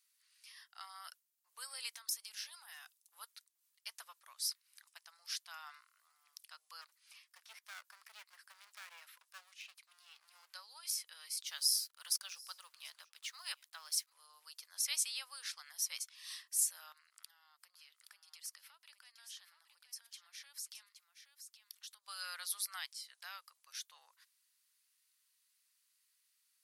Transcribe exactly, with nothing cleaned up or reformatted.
Было ли там содержимое? Вот это вопрос, потому что как бы каких-то конкретных комментариев получить мне не удалось. Сейчас расскажу подробнее, да, почему я пыталась выйти на связь, и я вышла на связь с кондитерской фабрикой нашей, она находится в Тимошевске, чтобы разузнать, да, как бы, что